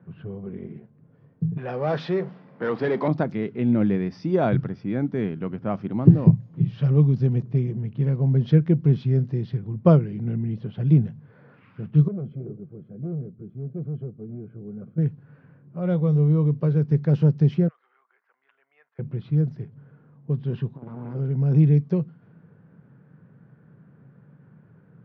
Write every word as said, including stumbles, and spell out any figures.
sobre la base. ¿Pero a usted le consta que él no le decía al presidente lo que estaba firmando? Y salvo que usted me, esté, me quiera convencer que el presidente es el culpable y no el ministro Salinas. Yo estoy convencido que fue Salinas, el presidente fue sorprendido de su buena fe. Ahora cuando veo que pasa este caso astesiano, que veo que también le miente al presidente, otro de sus colaboradores más directos,